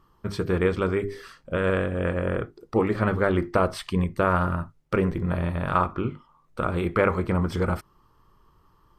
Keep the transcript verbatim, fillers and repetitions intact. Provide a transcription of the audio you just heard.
τις εταιρείες, δηλαδή ε, πολλοί είχαν βγάλει touch κινητά πριν την ε, Apple, τα υπέροχα εκείνα με τις γραφές